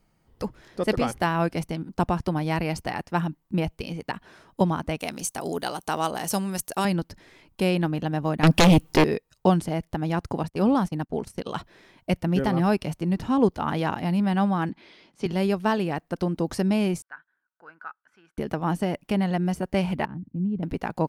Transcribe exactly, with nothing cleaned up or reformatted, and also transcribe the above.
Totta se kai. Pistää oikeasti tapahtuman järjestäjät vähän miettiin sitä omaa tekemistä uudella tavalla. Ja se on mun mielestä ainut keino, millä me voidaan kehittyä, on se, että me jatkuvasti ollaan siinä pulssilla, että mitä Kyllä. ne oikeasti nyt halutaan. Ja, ja nimenomaan sille ei ole väliä, että tuntuuko se meistä kuinka siistiltä, vaan se, kenelle me sitä tehdään, niin niiden pitää